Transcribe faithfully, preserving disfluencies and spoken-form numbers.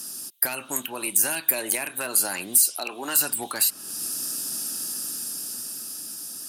Cal puntualitzar que al llarg dels anys algunes advocacions